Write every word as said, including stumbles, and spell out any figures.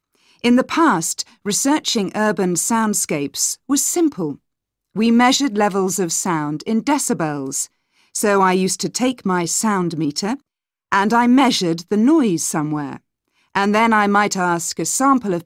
In the past, researching urban soundscapes was simple. We measured levels of sound in decibels, so I used to take my sound meter and I measured the noise somewhere, and then I might ask a sample of